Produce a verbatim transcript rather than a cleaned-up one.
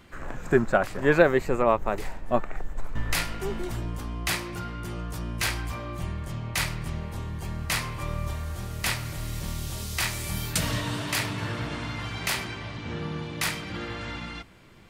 w tym czasie. Bierzemy się za łapanie. Okay.